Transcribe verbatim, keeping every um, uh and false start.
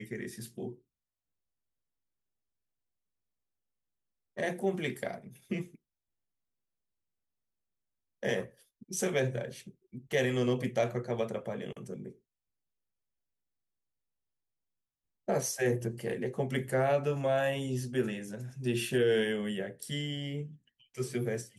querer se expor. É complicado. É, isso é verdade. Querendo ou não, pitaco acaba atrapalhando também. Tá certo, Kelly. É complicado, mas beleza. Deixa eu ir aqui. Do Silvestre.